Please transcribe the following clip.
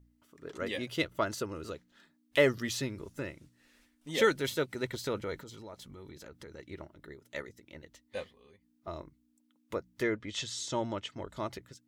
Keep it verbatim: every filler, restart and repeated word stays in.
of it, right? Yeah. You can't find someone who's like every single thing. Yeah. Sure, they're still they can still enjoy it because there's lots of movies out there that you don't agree with everything in it. Absolutely. Um, but there would be just so much more content because